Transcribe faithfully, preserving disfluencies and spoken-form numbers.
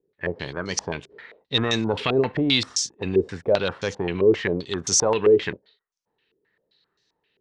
Okay, that makes sense. And then the final piece, and this has got to affect the emotion, is the celebration.